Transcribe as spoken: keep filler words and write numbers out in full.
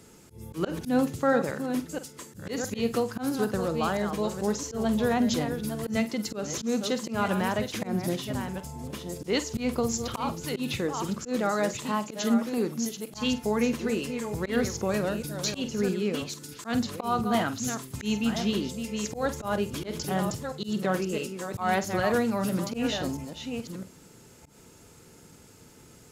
Look no further. This vehicle comes with a reliable four-cylinder engine connected to a smooth-shifting automatic transmission. This vehicle's top features include R S package includes T forty-three, rear spoiler, T three U, front fog lamps, B V G, sports body kit and E thirty-eight R S lettering ornamentation.